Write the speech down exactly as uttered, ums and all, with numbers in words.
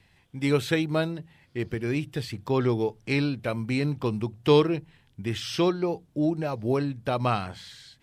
Diego Seyman, eh, periodista, psicólogo, él también conductor de Solo una vuelta más.